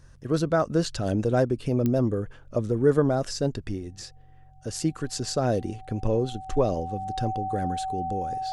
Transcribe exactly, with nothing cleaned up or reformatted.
It was about this time that I became a member of the Rivermouth Centipedes, a secret society composed of twelve of the Temple Grammar School boys.